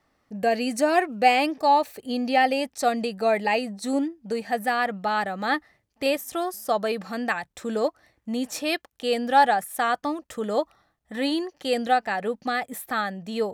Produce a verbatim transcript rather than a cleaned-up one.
The reserve bank of इन्डियाले चण्डीगढलाई जुन दुई हजार बाह्रमा तेस्रो सबैभन्दा ठुलो निक्षेप केन्द्र र सातौँ ठुलो ऋण केन्द्रका रूपमा स्थान दियो।